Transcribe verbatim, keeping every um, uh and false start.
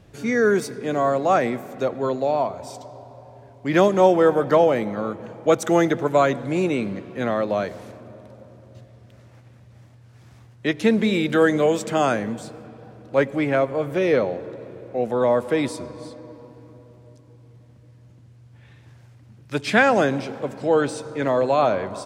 Hears in our life that we're lost. We don't know where we're going or what's going to provide meaning in our life. It can be during those times like we have a veil over our faces. The challenge, of course, in our lives